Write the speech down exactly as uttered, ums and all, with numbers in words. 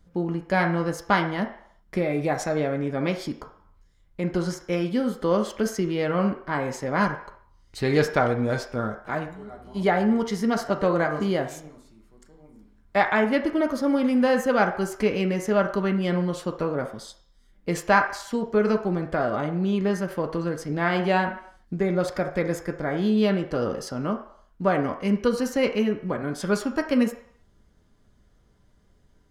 republicano de España que ya se había venido a México. Entonces ellos dos recibieron a ese barco. Sí, ella estaba en esta... Hay, y hay muchísimas fotografías. Hay fíjate que una cosa muy linda de ese barco es que en ese barco venían unos fotógrafos. Está súper documentado. Hay miles de fotos del Sinaya, de los carteles que traían y todo eso, ¿no? Bueno, entonces, eh, eh, bueno, resulta que en este...